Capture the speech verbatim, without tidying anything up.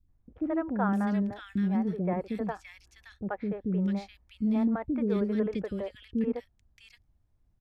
ഇത്തരം കാണാമെന്ന് ഞാൻ വിചാരിച്ചതാ. പക്ഷെ പിന്നെ ഞാൻ മറ്റു ജോലികളിൽപ്പെട്ട് തിരക്ക്